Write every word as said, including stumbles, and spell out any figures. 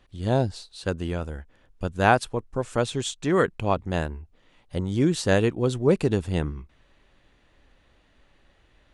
"Yes," said the other, "but that's what Professor Stewart taught men, and you said it was wicked of him."